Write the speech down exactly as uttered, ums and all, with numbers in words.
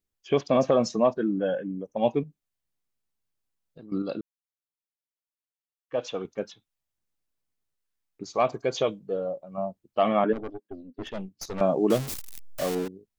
شفت مثلا صناعه ال- الطماطم، ال- الكاتشب الكاتشب صناعه الكاتشب، آه، انا كنت عامل عليها برضه برزنتيشن سنه اولى او